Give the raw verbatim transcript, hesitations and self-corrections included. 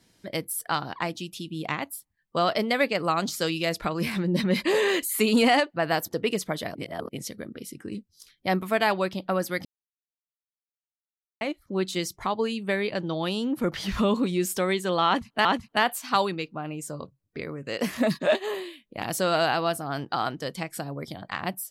It's uh, I G T V ads. Well, it never get launched, so you guys probably haven't seen it, but that's the biggest project at Instagram, basically. Yeah, and before that, working, I was working which is probably very annoying for people who use stories a lot. That, that's how we make money, so bear with it. Yeah, so uh, I was on um, the tech side working on ads.